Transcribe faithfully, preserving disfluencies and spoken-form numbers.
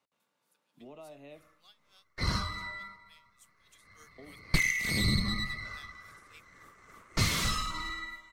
What I have... Oh.